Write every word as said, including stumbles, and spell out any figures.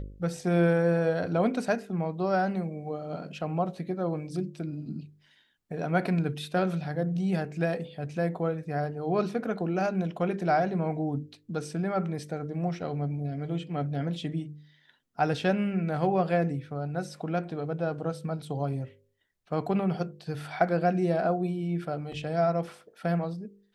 بس آه، لو انت ساعدت في الموضوع يعني وشمرت كده ونزلت ال... الأماكن اللي بتشتغل في الحاجات دي، هتلاقي هتلاقي كواليتي عالي. هو الفكرة كلها إن الكواليتي العالي موجود، بس ليه ما بنستخدموش أو ما بنعملوش ما بنعملش بيه؟ علشان هو غالي، فالناس كلها بتبقى بادئة برأس مال صغير، فكونه نحط في حاجة غالية قوي فمش هيعرف. فاهم قصدي؟